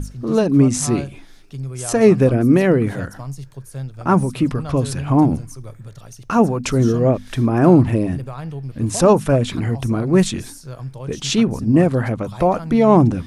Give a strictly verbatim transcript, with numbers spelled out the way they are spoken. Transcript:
Let me see. Say that I marry her. I will keep her close at home. I will train her up to my own hand, and so fashion her to my wishes, that she will never have a thought beyond them.